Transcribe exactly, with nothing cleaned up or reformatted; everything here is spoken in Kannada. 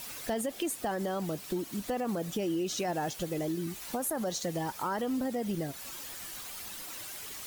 ಕಜಕಿಸ್ತಾನ ಮತ್ತು ಇತರ ಮಧ್ಯ ಏಷ್ಯಾ ರಾಷ್ಟ್ರಗಳಲ್ಲಿ ಹೊಸ ವರ್ಷದ ಆರಂಭದ ದಿನ.